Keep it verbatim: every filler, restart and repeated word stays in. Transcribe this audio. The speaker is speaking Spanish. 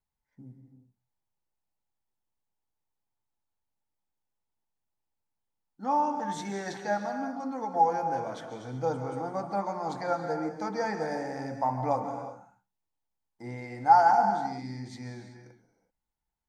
No, pero si es que además me encuentro con mogollón de vascos. Entonces, pues me encuentro con los que eran de Vitoria y de Pamplona. Y nada, pues si, si